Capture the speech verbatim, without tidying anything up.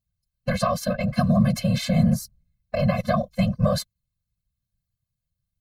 There's also income limitations, and I don't think most